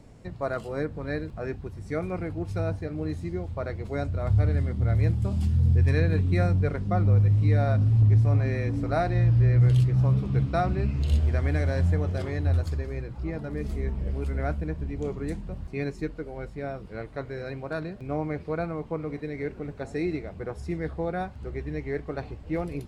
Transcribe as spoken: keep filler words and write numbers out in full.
para poder poner a disposición los recursos hacia el municipio para que puedan trabajar en el mejoramiento de tener energías de respaldo, energías que son eh, solares, de, que son sustentables. Y también agradecemos también a la Seremi de Energía también, que es muy relevante en este tipo de proyectos. Si bien es cierto, como decía el alcalde Dani Morales, no mejora a lo mejor lo que tiene que ver con la escasez hídrica, pero sí mejora lo que tiene que ver con la gestión